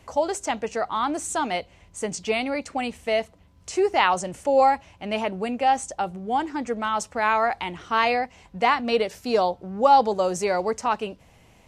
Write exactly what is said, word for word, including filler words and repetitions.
Coldest temperature on the summit since January twenty-fifth, two thousand four, and they had wind gusts of one hundred miles per hour and higher. That made it feel well below zero. We're talking